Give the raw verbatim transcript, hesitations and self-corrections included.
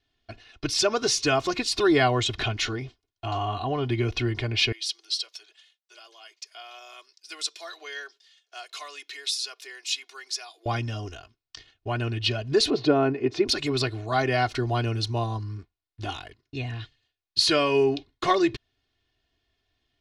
But some of the stuff, like it's three hours of country. Uh, I wanted to go through and kind of show you some of the stuff that, that I liked. Um, there was a part where uh, Carly Pearce is up there and she brings out Wynonna, Wynonna Judd. This was done, it seems like it was like right after Wynonna's mom died. Yeah. So Carly